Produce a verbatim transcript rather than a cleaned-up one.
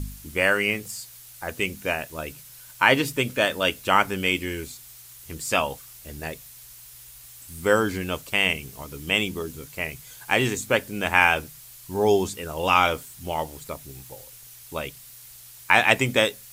variants. I think that, like, I just think that, like, Jonathan Majors himself and that version of Kang, or the many versions of Kang, I just expect him to have roles in a lot of Marvel stuff moving forward. Like, I, I think that